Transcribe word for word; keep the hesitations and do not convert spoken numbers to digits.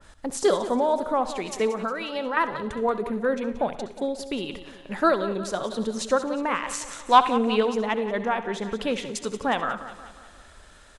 And still, from all the cross streets, they were hurrying and rattling toward the converging point at full speed, and hurling themselves into the struggling mass, locking wheels and adding their drivers' imprecations to the clamor.